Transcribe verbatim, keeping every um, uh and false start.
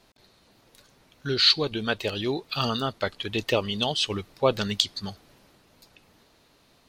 Le choix de matériaux a un impact déterminant sur le poids d'un équipement.